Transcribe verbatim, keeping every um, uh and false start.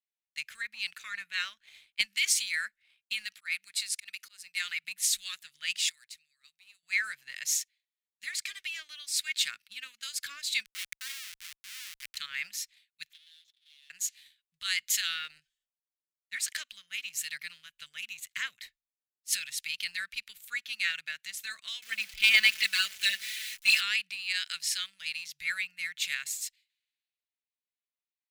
the Caribbean Carnival. And this year, in the parade, which is going to be closing down a big swath of lakeshore tomorrow, be aware of this. There's going to be a little switch up. You know, those costumes times with hands, but um, there's a couple of ladies that are going to let the ladies out, so to speak, and there are people freaking out about this. They're already panicked about the the idea of some ladies baring their chests.